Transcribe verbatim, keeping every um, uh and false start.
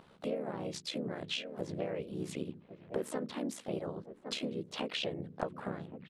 Theorize too much was very easy, but sometimes fatal to detection of crime.